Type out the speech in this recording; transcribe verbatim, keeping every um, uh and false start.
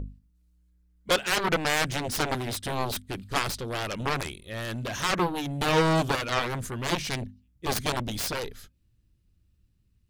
But I would imagine some of these tools could cost a lot of money. And how do we know that our information is going to be safe?